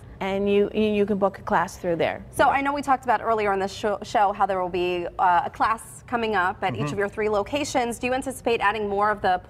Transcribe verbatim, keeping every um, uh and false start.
and you you can book a class through there. So I know we talked about earlier on this show, show how there will be uh, a class coming up at mm-hmm. each of your three locations. Do you anticipate adding more of the